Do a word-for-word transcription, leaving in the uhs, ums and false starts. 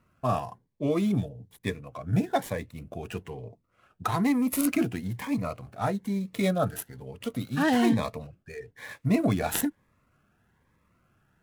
まあ、老いも来てるのか、目が最近こうちょっと、画面見続けると痛いなと思って、アイティー 系なんですけど、ちょっと痛いなと思って、目を休め